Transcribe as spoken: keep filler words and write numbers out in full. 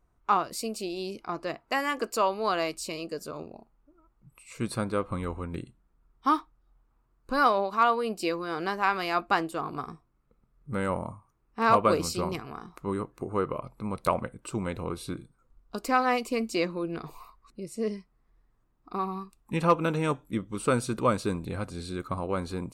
哦，星期一哦对，但那个周末嘞，前一个周末去参加朋友婚礼啊。朋友 Halloween 结婚哦，那他们要扮装吗？没有啊。还要鬼新娘吗？不不会吧，那么倒霉触霉头的事。哦，挑那一天结婚哦，也是哦。因为他那天又也不算是万圣节，他只是刚好万圣